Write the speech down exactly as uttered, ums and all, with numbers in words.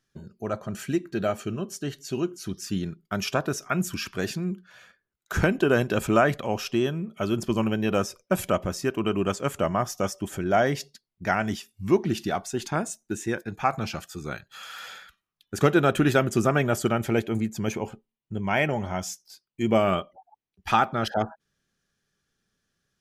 oder Konflikte dafür nutzt, dich zurückzuziehen, anstatt es anzusprechen, könnte dahinter vielleicht auch stehen, also insbesondere wenn dir das öfter passiert oder du das öfter machst, dass du vielleicht gar nicht wirklich die Absicht hast, bisher in Partnerschaft zu sein. Es könnte natürlich damit zusammenhängen, dass du dann vielleicht irgendwie zum Beispiel auch eine Meinung hast über Partnerschaft.